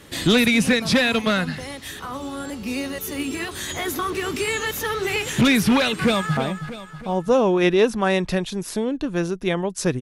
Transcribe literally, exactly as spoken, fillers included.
Ladies and gentlemen, give it to you as long you give it to me. Please welcome. Hi. Although it is my intention soon to visit the Emerald City.